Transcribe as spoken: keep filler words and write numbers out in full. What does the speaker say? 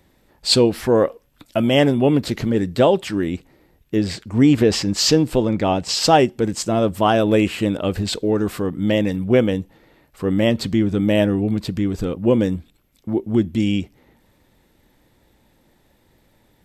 So for a man and woman to commit adultery is grievous and sinful in God's sight, but it's not a violation of his order for men and women. For a man to be with a man or a woman to be with a woman w- would be